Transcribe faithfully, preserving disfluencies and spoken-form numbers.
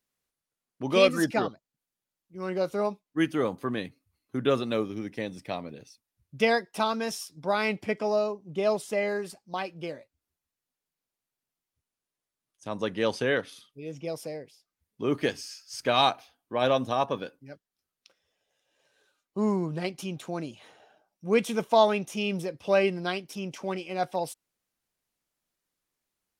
We'll go ahead and read Comet. Through. You want to go through them? Read through them for me. Who doesn't know who the Kansas Comet is? Derek Thomas, Brian Piccolo, Gale Sayers, Mike Garrett. Sounds like Gale Sayers. It is Gale Sayers. Lucas, Scott, right on top of it. Yep. Ooh, nineteen twenty. Which of the following teams that played in the nineteen twenty N F L